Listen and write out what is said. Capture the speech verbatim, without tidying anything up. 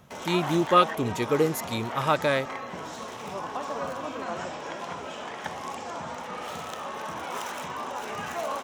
ती दिवपाक तुमचे कडेन स्कीम आहा काय?